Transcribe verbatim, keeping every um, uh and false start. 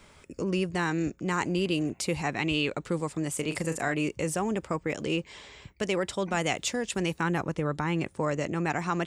leave them not needing to have any approval from the city because it's already zoned appropriately. But they were told by that church when they found out what they were buying it for that no matter how much